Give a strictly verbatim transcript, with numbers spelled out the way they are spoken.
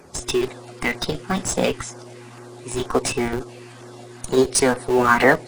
to thirteen point six is equal to H of water